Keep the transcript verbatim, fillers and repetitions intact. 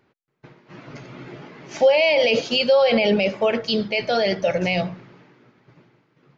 Fue elegido en el mejor quinteto del torneo.